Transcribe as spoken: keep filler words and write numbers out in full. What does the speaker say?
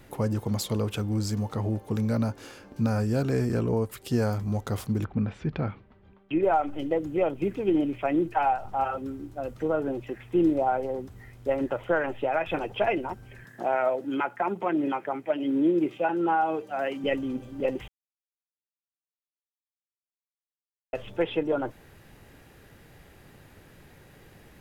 kwaje kwa masuala ya uchaguzi mwaka huu kulingana na yale yalofikia mwaka elfu mbili kumi na sita? Juu ya vitu vyenye vilifanyika um, twenty sixteen ya, ya interference ya Russia na China, uh, makampani makampani nyingi sana uh, yali, yali especially on a